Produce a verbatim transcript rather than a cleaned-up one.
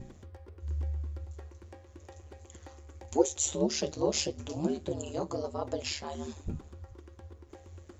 Пусть слушать лошадь думает, у нее голова большая.